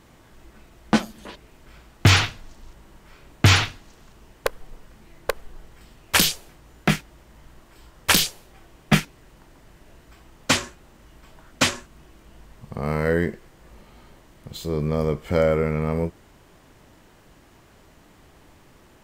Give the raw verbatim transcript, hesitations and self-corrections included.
Alright, that's another pattern, and I'm